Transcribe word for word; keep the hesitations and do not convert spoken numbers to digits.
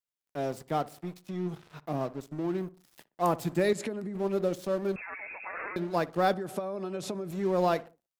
as God speaks to you uh, this morning. Uh, today's going to be one of those sermons, and like grab your phone. I know some of you are like,